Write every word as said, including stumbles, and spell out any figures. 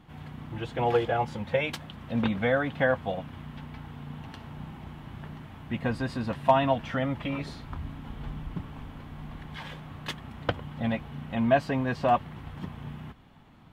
I'm just going to lay down some tape and be very careful, because this is a final trim piece, and, it, and messing this up